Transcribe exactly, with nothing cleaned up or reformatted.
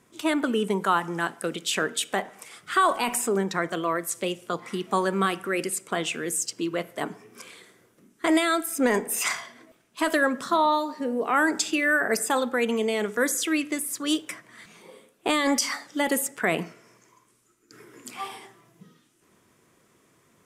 can believe in God and not go to church, but how excellent are the Lord's faithful people, and my greatest pleasure is to be with them. Announcements. Heather and Paul, who aren't here, are celebrating an anniversary this week. And let us pray.